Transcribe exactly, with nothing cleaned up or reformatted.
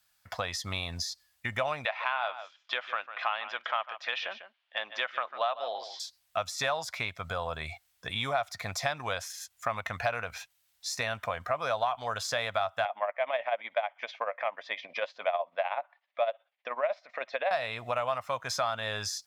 place means you're going to have different kinds of competition and different levels of sales capability that you have to contend with from a competitive standpoint. Probably a lot more to say about that, Mark. I might have you back just for a conversation just about that. But the rest for today, what I want to focus on is